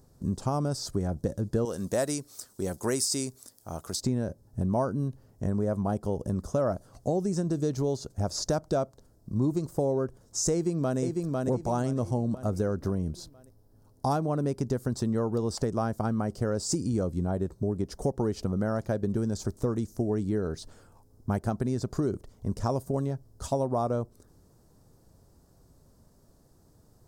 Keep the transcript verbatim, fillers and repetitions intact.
and Thomas, we have B- Bill and Betty, we have Gracie, uh, Christina and Martin, and we have Michael and Clara. All these individuals have stepped up, moving forward, saving money, saving money or buying money, the home money, of their dreams. I want to make a difference in your real estate life. I'm Mike Harris, C E O of United Mortgage Corporation of America. I've been doing this for thirty-four years. My company is approved in California, Colorado,